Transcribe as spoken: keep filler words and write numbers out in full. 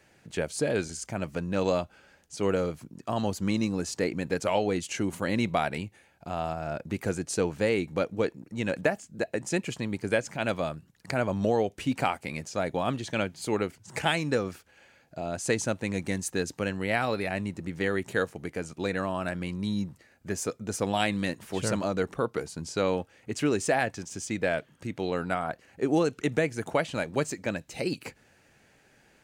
Jeff says, it's kind of vanilla, sort of almost meaningless statement that's always true for anybody uh, because it's so vague. But what, you know, that's, it's interesting because that's kind of a, kind of a moral peacocking. It's like, well, I'm just going to sort of kind of uh, say something against this, but in reality, I need to be very careful because later on I may need this this alignment for sure. some other purpose. And so it's really sad to, to see that people are not, it, well, it, it begs the question, like, what's it going to take?